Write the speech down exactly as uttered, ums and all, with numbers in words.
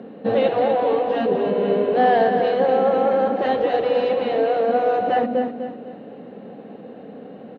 جنات تجري من تحته